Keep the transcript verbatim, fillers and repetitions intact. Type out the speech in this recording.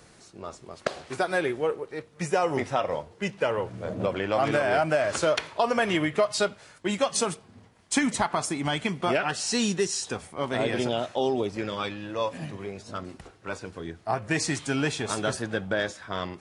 Must, must. Is that Nelly? What, what, Pizarro. Pizarro. Pizarro. Lovely, lovely, I'm there, lovely. I'm there. So, on the menu, we've got some... Well, you've got sort of two tapas that you're making, but yep. I see this stuff over I here. Bring so. a, always, you know, I love to bring some present for you. Uh, this is delicious. And that is the best ham